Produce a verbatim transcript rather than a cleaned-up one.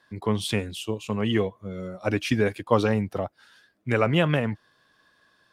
in consenso, sono io eh, a decidere che cosa entra nella mia mem